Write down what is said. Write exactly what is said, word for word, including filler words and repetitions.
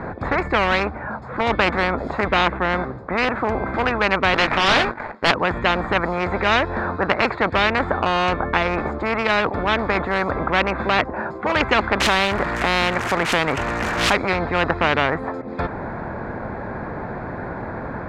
two-storey, four-bedroom, two-bathroom, beautiful, fully renovated home that was done seven years ago, with the extra bonus of a studio, one-bedroom, granny flat, fully self-contained and fully furnished. Hope you enjoyed the photos.